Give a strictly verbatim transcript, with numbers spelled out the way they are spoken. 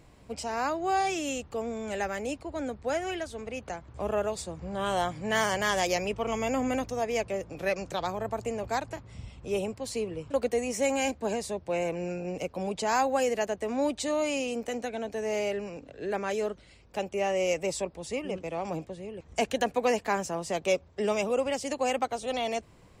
Mucha agua y con el abanico cuando puedo y la sombrita. Horroroso. Nada, nada, nada. Y a mí por lo menos, menos todavía, que re, trabajo repartiendo cartas y es imposible. Lo que te dicen es, pues eso, pues eh, con mucha agua, hidrátate mucho e intenta que no te dé la mayor cantidad de, de sol posible, mm. pero vamos, es imposible. Es que tampoco descansas, o sea que lo mejor hubiera sido coger vacaciones en esto.